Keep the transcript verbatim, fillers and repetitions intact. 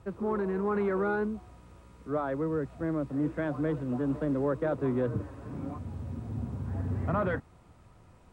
this morning in one of your runs? Right, we were experimenting with a new transmission and didn't seem to work out too good. Another